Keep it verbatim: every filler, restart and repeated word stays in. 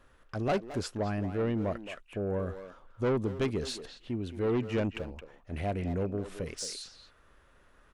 I liked this lion very much, for, though the biggest, he was very gentle and had a noble face.